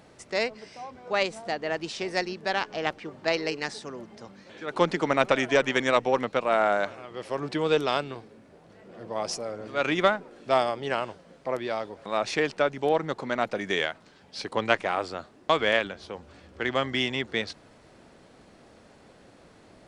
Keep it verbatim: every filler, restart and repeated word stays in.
Questa della discesa libera è la più bella in assoluto. Ci racconti com'è nata l'idea di venire a Bormio per... Eh... per fare l'ultimo dell'anno e basta. Dove arriva? Da Milano, Praviago. La scelta di Bormio, com'è nata l'idea? Seconda casa, va bella insomma, per i bambini penso.